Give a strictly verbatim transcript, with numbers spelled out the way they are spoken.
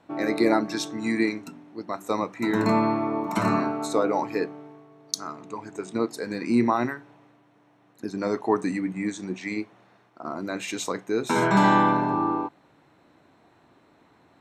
And again, I'm just muting with my thumb up here, um, so I don't hit uh, don't hit those notes. And then E minor is another chord that you would use in the G, uh, and that's just like this.